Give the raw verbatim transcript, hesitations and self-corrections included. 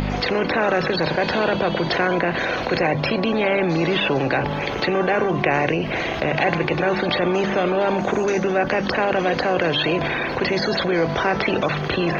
Tinotaura sezvatakautaura pakutanga kuti hatidi nyaya yemhirizhonga, tinoda rugare. uh, Advocate Nelson Chamisa, unova mukuru wedu, vakataura vataurazve kuti isusu we're a party of peace.